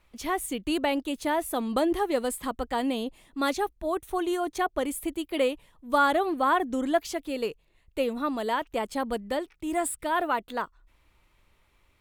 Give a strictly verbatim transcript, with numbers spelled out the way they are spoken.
माझ्या सिटीबँकेच्या संबंध व्यवस्थापकाने माझ्या पोर्टफोलिओच्या परिस्थितीकडे वारंवार दुर्लक्ष केले तेव्हा मला त्याच्याबद्दल तिरस्कार वाटला.